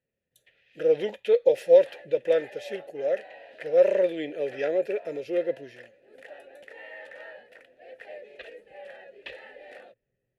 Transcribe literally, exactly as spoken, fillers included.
Reducte o fort de planta circular que va reduint el diàmetre a mesura que puja.